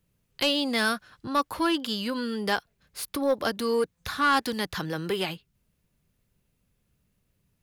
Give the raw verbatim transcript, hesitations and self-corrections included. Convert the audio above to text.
ꯑꯩꯅ ꯃꯈꯣꯏꯒꯤ ꯌꯨꯝꯗ ꯁ꯭ꯇꯣꯕ ꯑꯗꯨ ꯊꯥꯗꯨꯅ ꯊꯝꯂꯝꯕ ꯌꯥꯏ꯫